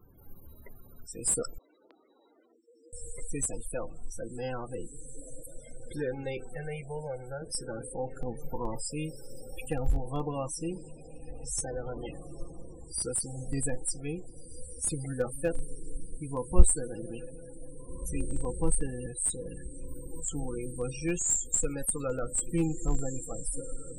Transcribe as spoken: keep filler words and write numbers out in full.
C'est ça. Tu sais, ça le ferme, ça le met en veille. Puis le enable unlock, c'est dans le fond quand vous brassez, puis quand vous rebrassez, ça le remet. Ça, si vous le désactivez, si vous le refaites, il ne va pas se rallumer. Il ne va pas se, se s'ouvrir, il va juste se mettre sur le lock screen quand vous allez faire ça.